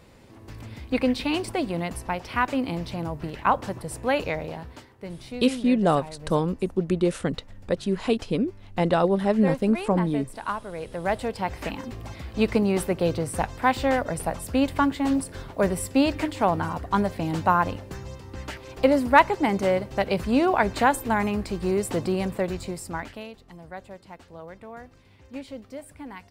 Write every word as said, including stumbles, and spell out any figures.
You can change the units by tapping in Channel B output display area, then choosing If you loved Tom, it would be different, but you hate him, and I will have there nothing from you. There are three methods to operate the Retrotec fan. You can use the gauge's set pressure or set speed functions, or the speed control knob on the fan body. It is recommended that if you are just learning to use the D M thirty-two Smart Gauge and the Retrotec blower door, you should disconnect